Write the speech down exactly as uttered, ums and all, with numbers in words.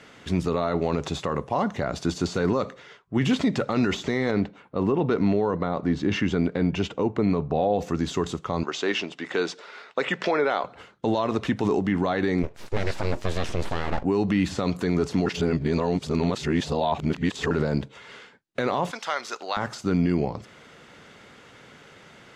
reasons that I wanted to start a podcast is to say, look, we just need to understand a little bit more about these issues and, and just open the ball for these sorts of conversations. Because like you pointed out, a lot of the people that will be writing will be something that's more in their own than the Western East often to be sort of end. And oftentimes it lacks the nuance.